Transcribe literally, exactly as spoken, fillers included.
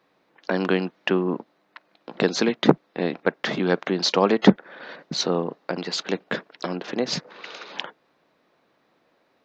I'm going to cancel it, uh, but you have to install it. So I'm just click on the finish.